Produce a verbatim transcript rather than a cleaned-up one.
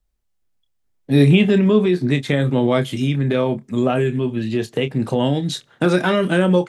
Uh, He's in the movies, a good chance I'm gonna watch it, even though a lot of the movies are just taking clones. I was like, I don't, and I'm